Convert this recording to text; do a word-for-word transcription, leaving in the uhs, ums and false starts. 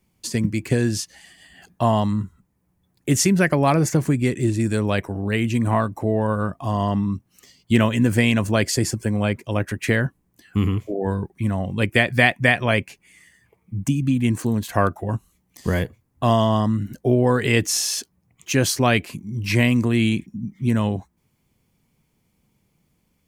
interesting because um, it seems like a lot of the stuff we get is either like raging hardcore, um, you know, in the vein of like, say something like Electric Chair, mm-hmm. or, you know, like that, that, that like D-beat influenced hardcore. Right. Um, or it's just like jangly, you know,